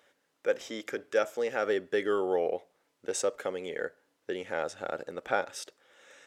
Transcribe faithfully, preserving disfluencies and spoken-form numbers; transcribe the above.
that he could definitely have a bigger role this upcoming year than he has had in the past.